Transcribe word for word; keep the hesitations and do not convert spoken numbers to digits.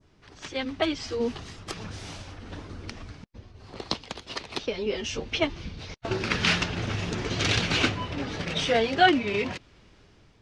先背书，田园薯片，选一个鱼。